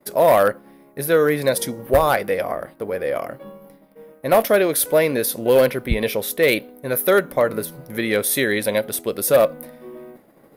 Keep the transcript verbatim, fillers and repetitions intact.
are, is there a reason as to why they are the way they are? And I'll try to explain this low entropy initial state in the third part of this video series. I'm going to have to split this up.